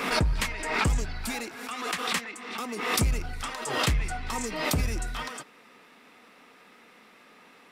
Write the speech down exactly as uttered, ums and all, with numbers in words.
I'ma get it. I'ma get it. I'ma get it. I'ma get it. I'ma get it.